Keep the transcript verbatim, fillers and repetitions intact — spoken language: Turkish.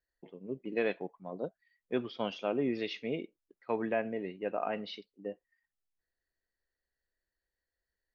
olduğunu bilerek okumalı ve bu sonuçlarla yüzleşmeyi kabullenmeli ya da aynı şekilde